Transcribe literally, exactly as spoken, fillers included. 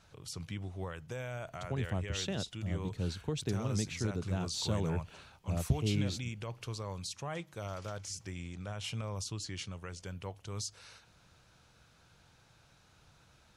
some people who are there, uh, twenty-five percent, uh, because of course they want to make sure exactly that that seller uh, Unfortunately, pays... doctors are on strike. Uh, that's the National Association of Resident Doctors.